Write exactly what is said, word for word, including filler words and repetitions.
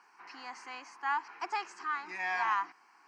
P S A stuff. It takes time. Yeah. yeah.